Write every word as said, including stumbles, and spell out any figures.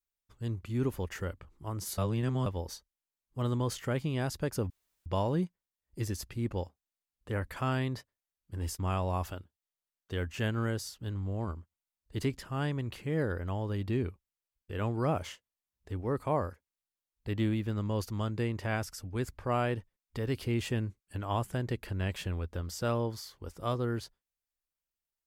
and beautiful trip on so many levels. One of the most striking aspects of Bali is its people. They are kind and they smile often. They are generous and warm. They take time and care in all they do. They don't rush. They work hard. They do even the most mundane tasks with pride, dedication, and authentic connection with themselves, with others.